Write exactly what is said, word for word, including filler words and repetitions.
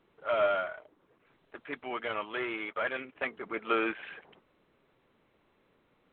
uh, that people were going to leave. I didn't think that we'd lose